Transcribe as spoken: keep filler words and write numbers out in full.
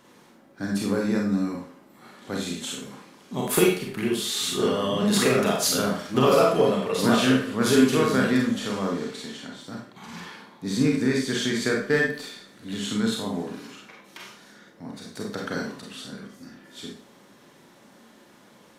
антивоенную позицию. Ну, фейки плюс э, дискредитация. Да, да. Два закона просто. восемьсот один человек сейчас, да? Из них двести шестьдесят пять лишены свободы уже. Вот, это такая вот абсолютная ситуация.